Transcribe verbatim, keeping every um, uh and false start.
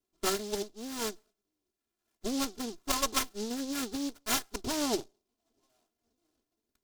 thirty-eight years. He has been celebrating New Year's Eve at the pool.